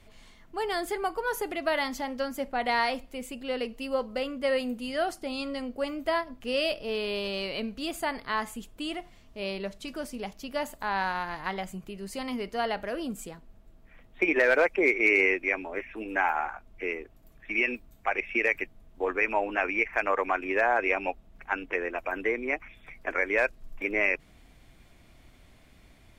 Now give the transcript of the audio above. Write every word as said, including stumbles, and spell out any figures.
Bueno, Anselmo, ¿cómo se preparan ya entonces para este ciclo lectivo veinte veintidós, teniendo en cuenta que eh, empiezan a asistir eh, los chicos y las chicas a, a las instituciones de toda la provincia? Sí, la verdad que, eh, digamos, es una... Eh, si bien pareciera que volvemos a una vieja normalidad, digamos, antes de la pandemia, en realidad tiene